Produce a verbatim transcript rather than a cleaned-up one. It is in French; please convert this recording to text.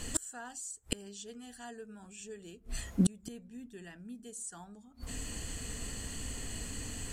La surface est généralement gelée du début de la mi-décembre.